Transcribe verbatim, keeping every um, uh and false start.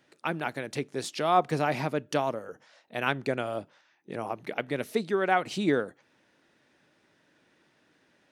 I'm not going to take this job because I have a daughter and I'm going to, you know, I'm, I'm going to figure it out here.